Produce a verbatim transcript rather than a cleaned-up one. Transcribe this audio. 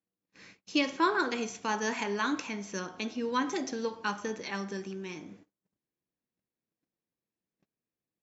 He had found out that his father had lung cancer and he wanted to look after the elderly man.